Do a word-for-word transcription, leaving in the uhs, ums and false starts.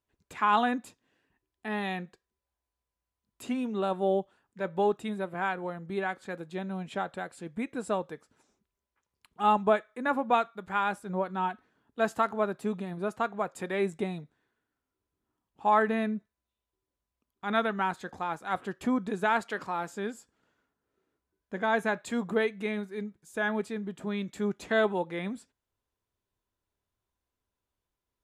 talent and team level that both teams have had, where Embiid actually had a genuine shot to actually beat the Celtics. Um, but enough about the past and whatnot. Let's talk about the two games. Let's talk about today's game. Harden, another masterclass. After two disaster classes, the guys had two great games in sandwiched in between two terrible games.